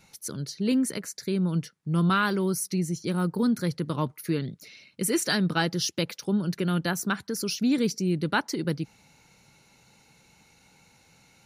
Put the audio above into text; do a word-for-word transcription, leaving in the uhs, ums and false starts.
und Linksextreme und Normalos, die sich ihrer Grundrechte beraubt fühlen. Es ist ein breites Spektrum und genau das macht es so schwierig, die Debatte über die